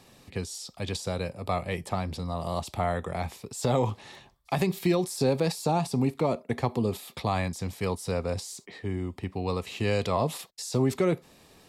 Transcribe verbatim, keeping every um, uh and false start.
because I just said it about eight times in that last paragraph. So I think field service SaaS, and we've got a couple of clients in field service who people will have heard of. So we've got a